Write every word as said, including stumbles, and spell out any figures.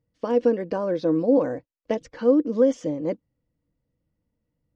five hundred dollars or more. That's code LISTEN at